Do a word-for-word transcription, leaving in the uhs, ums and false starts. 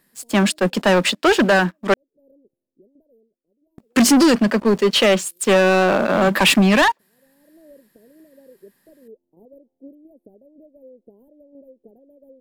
с тем, что Китай вообще тоже, да, вроде претендует на какую-то часть э, Кашмира.